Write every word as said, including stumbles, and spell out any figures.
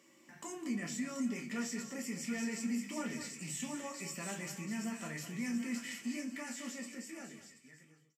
Combinación de clases presenciales y virtuales, y solo estará destinada para estudiantes y en casos especiales.